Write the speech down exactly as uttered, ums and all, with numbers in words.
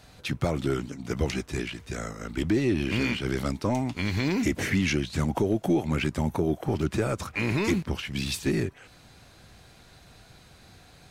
Tu parles de... D'abord, j'étais, j'étais un bébé, mmh. j'avais vingt ans, mmh. et puis j'étais encore au cours. Moi, j'étais encore au cours de théâtre. Mmh. Et pour subsister...